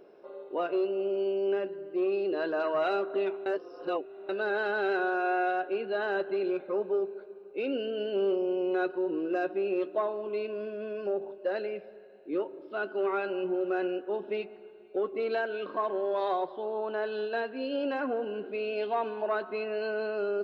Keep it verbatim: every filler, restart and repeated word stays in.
وإن الدين لواقع السماء ذات الحبك إنكم لفي قول مختلف يؤفك عنه من أفك قتل الخراصون الذين هم في غمرة